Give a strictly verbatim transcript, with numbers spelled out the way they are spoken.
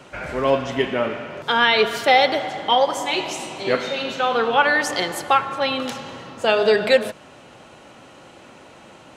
What all did you get done? I fed all the snakes and yep. changed all their waters and spot cleaned, so they're good.